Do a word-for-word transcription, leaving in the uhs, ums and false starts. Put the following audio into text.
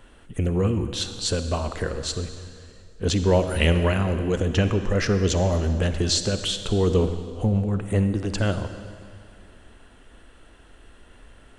"In the roads," said Bob carelessly, as he brought Anne round with a gentle pressure of his arm and bent his steps toward the homeward end of the town.